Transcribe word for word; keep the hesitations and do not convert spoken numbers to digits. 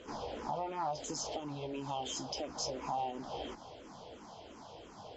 I don't know, it's just funny to me how she takes her head.